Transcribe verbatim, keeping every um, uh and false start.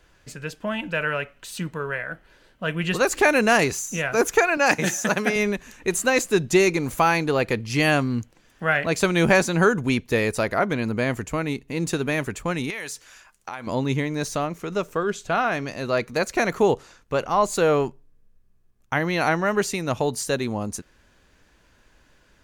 at this point that are like super rare. Like we just well, that's kind of nice. Yeah, that's kind of nice. I mean, it's nice to dig and find like a gem. Right. Like someone who hasn't heard Weep Day. It's like, I've been in the band for twenty into the band for twenty years. I'm only hearing this song for the first time. And like, that's kind of cool. But also, I mean, I remember seeing the Hold Steady once.